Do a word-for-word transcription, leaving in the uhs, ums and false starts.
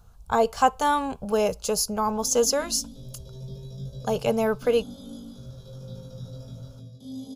I cut them with just normal scissors, like, and they were pretty